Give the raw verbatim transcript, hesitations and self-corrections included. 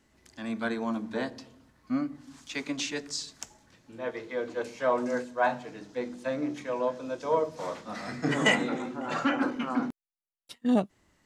Anybody want to bet? Hmm? Chicken shits? Maybe he'll just show Nurse Ratched his big thing and she'll open the door for him.